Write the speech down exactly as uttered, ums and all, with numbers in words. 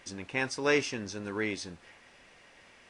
and cancellations and the reason.